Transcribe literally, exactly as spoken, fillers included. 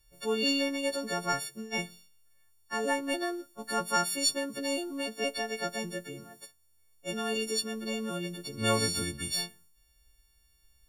Αλλά η μητέρα ο παπάς της με εμπνέει με δέκα δεκαπέντε βήματα, ενώ η της με εμπνέει με όλη του τη γνώμη του η πίστη.